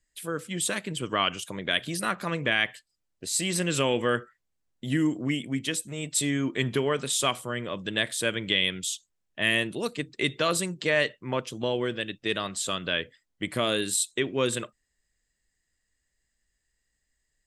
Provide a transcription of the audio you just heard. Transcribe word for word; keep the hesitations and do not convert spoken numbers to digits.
for a few seconds with Rodgers coming back. He's not coming back. The season is over. You, we, we just need to endure the suffering of the next seven games. And look, it, it doesn't get much lower than it did on Sunday because it was an